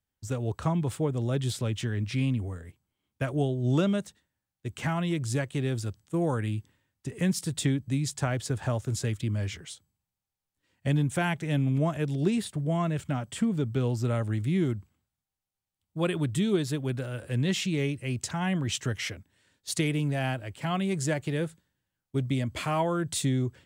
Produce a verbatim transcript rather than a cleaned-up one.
that will come before the legislature in January that will limit the county executive's authority to institute these types of health and safety measures. And in fact, in one, at least one, if not two of the bills that I've reviewed, what it would do is it would uh, initiate a time restriction stating that a county executive would be empowered to